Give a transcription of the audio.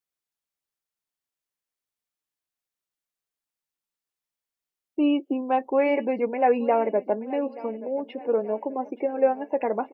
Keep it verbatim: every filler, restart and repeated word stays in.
Sí, sí, me acuerdo, yo me la vi, la verdad también me gustó mucho, pero no, como así que no le van a sacar más